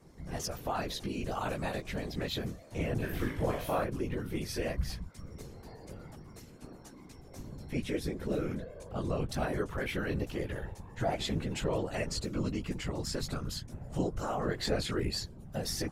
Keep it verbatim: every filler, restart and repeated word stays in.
Has a five-speed automatic transmission and a three point five liter V six. Features include a low tire pressure indicator, traction control and stability control systems, full power accessories, a six